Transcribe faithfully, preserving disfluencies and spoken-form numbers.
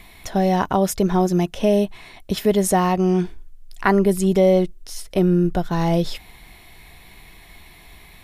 teuer aus dem Hause Mackay. Ich würde sagen, angesiedelt im Bereich